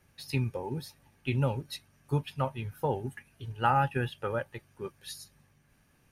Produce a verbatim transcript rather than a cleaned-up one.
Symbols denote groups not involved in larger sporadic groups.